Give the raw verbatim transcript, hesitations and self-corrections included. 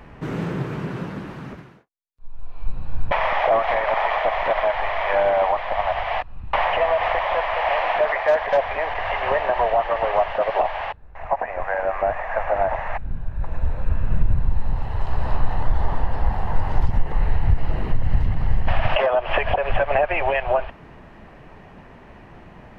Good afternoon, continue in, number one, runway one seven left. Opening over here, then, six seven nine. K L M six seven seven Heavy, wind one.